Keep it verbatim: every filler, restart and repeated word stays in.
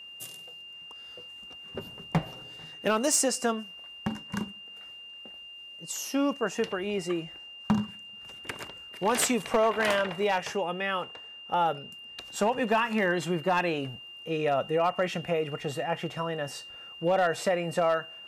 And on this system, it's super, super easy. Once you've programmed the actual amount, um, so what we've got here is we've got a, a uh, the operation page, which is actually telling us what our settings are.